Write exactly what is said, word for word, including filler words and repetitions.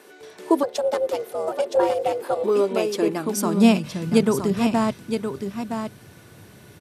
Khu vực trung tâm thành phố ít mây, đang không mưa, ngày trời nắng gió nhẹ, nhiệt độ từ hai mươi ba nhiệt độ từ hai mươi ba